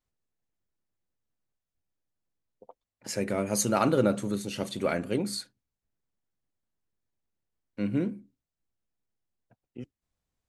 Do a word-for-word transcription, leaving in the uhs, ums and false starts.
Ist ja egal. Hast du eine andere Naturwissenschaft, die du einbringst? Mhm.